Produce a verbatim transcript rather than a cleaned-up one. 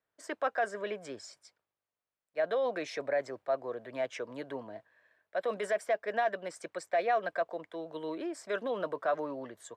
Часы показывали десять. Я долго еще бродил по городу, ни о чем не думая. Потом безо всякой надобности постоял на каком-то углу и свернул на боковую улицу.